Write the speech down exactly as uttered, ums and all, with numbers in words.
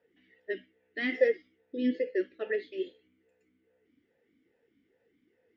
Advanced Music and Publishing.